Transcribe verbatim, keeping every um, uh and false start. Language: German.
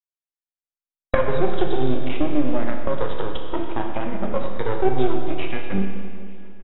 Er besuchte die Klinik seines Vaters dort und kam dann in das Pädagogische in Stettin.